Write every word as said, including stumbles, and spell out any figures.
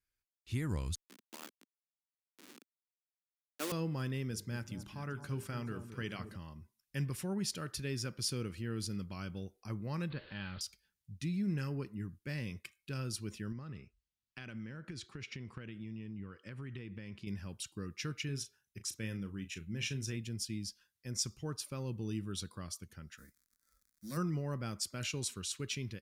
Heroes. Hello, my name is Matthew Potter, co-founder of Pray dot com. And before we start today's episode of Heroes in the Bible, I wanted to ask, do you know what your bank does with your money? At America's Christian Credit Union, your everyday banking helps grow churches, expand the reach of missions agencies, and supports fellow believers across the country. Learn more about specials for switching to